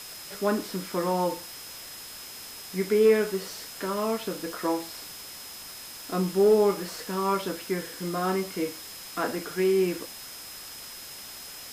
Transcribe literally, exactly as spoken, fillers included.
once and for all. You bear the scars of the cross and bore the scars of your humanity at the grave